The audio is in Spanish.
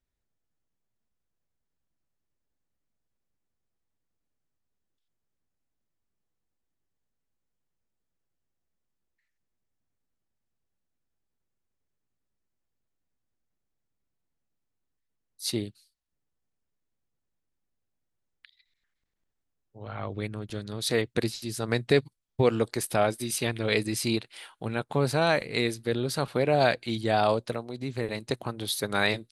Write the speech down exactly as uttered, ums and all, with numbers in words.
Sí. Wow, bueno, yo no sé, precisamente por lo que estabas diciendo, es decir, una cosa es verlos afuera y ya otra muy diferente cuando estén adentro.